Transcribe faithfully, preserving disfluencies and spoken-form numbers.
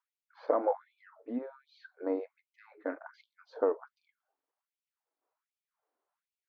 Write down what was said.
Some of your views may be taken as conservative.